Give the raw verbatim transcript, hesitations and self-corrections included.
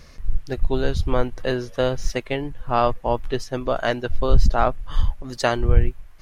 The coolest month is the second half of December and the first half of January.